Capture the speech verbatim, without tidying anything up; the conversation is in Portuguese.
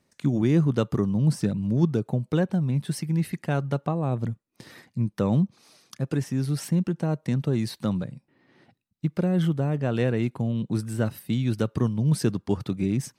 que o erro da pronúncia muda completamente o significado da palavra. Então, é preciso sempre estar atento a isso também. E para ajudar a galera aí com os desafios da pronúncia do português,